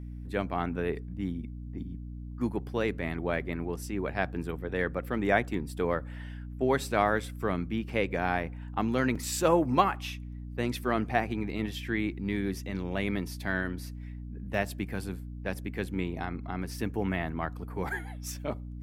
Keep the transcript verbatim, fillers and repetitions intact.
jump on the the the Google Play bandwagon. We'll see what happens over there. But from the iTunes store, four stars from B K Guy. I'm learning so much. Thanks for unpacking the industry news in layman's terms. That's because of that's because me. I'm I'm a simple man, Mark LaCour. So.